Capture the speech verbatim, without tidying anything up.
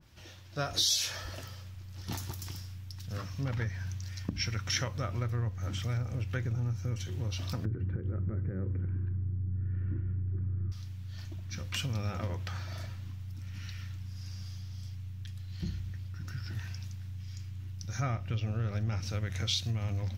That's oh, maybe should have chopped that lever up actually. That was bigger than I thought it was. Let me just take that back out. Chop some of that up. The heart doesn't really matter because mine will